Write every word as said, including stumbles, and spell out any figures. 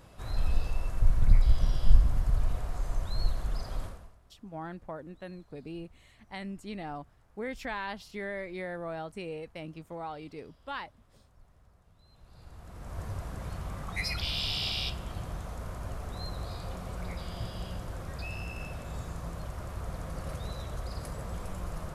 More important than Quibi, and you know, we're trash, you're you're royalty, thank you for all you do. But